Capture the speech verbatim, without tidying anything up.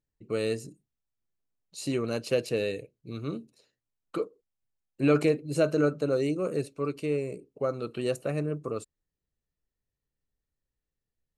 Y pues, sí, un H H D. Ujú. Co- Lo que, o sea, te lo, te lo digo es porque cuando tú ya estás en el proceso,